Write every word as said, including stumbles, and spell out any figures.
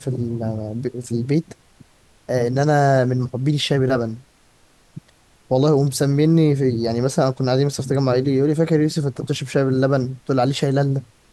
في ال- في البيت، آه، ان انا من محبين الشاي بلبن. والله ومسميني في، يعني مثلا كنا قاعدين مثلا في تجمع، يقول لي يقول لي فاكر يوسف انت بتشرب شاي باللبن؟ قلت له عليه شاي لالا.